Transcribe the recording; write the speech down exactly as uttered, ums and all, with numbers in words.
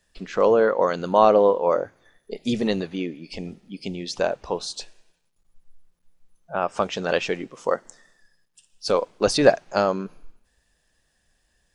controller or in the model or even in the view. You can you can use that post uh, function that I showed you before. So let's do that. Um,